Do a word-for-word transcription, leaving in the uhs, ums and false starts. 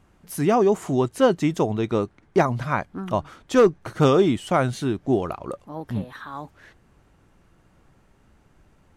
只要有符合这几种的一个样态、嗯、哦，就可以算是过劳了。OK，、嗯、好。